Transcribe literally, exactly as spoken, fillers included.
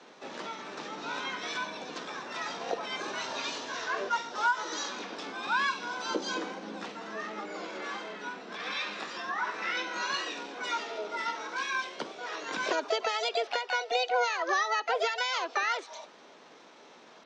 सबसे पहले किसका कंप्लीट हुआ? वहाँ वापस जाना है, फास्ट।